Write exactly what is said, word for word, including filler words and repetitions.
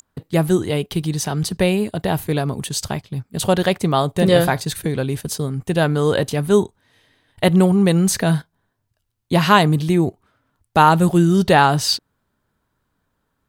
jeg ved, at jeg ikke kan give det samme tilbage, og der føler jeg mig utilstrækkelig. Jeg tror, det er rigtig meget den, ja. jeg faktisk føler lige for tiden. Det der med, at jeg ved, at nogle mennesker, jeg har i mit liv, bare vil rydde deres